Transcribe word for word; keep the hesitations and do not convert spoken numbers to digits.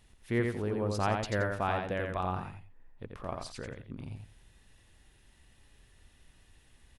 Fearfully was I terrified thereby, it prostrated me.